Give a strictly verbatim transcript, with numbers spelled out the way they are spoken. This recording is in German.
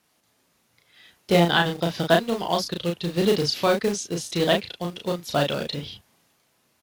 Der in einem Referendum ausgedrückte Wille des Volkes ist direkt und unzweideutig.